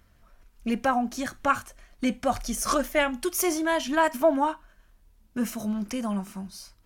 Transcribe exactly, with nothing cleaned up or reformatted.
Les parents qui repartent, les portes qui se referment, toutes ces images-là devant moi me font remonter dans l'enfance.